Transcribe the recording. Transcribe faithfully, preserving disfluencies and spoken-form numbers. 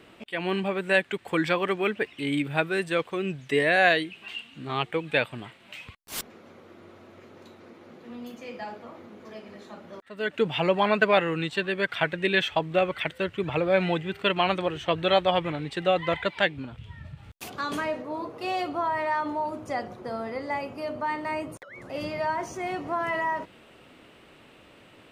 কেমনভাবে দেয় একটু খোলসা করে বলবে? এইভাবে যখন দেয় নাটক দেখো না। তো একটু ভালো বানাতে পারো, নিচে দেবে খাটে দিলে শব্দ হবে, খাটে একটু ভালোভাবে মজবুত করে বানাতে পারো, শব্দটা তো হবে না, নিচে দেওয়ার দরকার থাকবে না। আমার বুকে ভরা মৌচাক তোর লাগে বানাই এই রসে ভরা